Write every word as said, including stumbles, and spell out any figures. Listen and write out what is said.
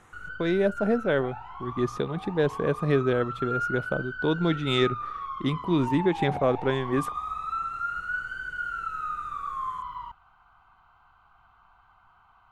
foi essa reserva. Porque se eu não tivesse essa reserva, eu tivesse gastado todo o meu dinheiro, inclusive eu tinha falado pra mim mesmo,